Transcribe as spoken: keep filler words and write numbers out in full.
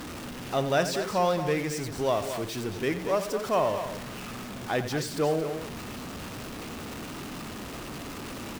unless you're calling Vegas's bluff, which is a big bluff to call, I just don't...